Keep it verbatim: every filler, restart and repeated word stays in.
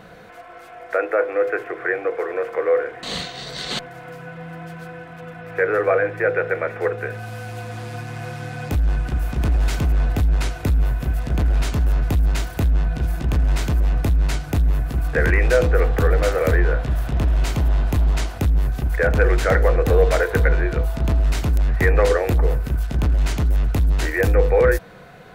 Tantas noches sufriendo por unos colores. Ser del Valencia te hace más fuerte. Te blinda ante los problemas de la vida. Te hace luchar cuando todo parece perdido. Siendo bronco. Viviendo por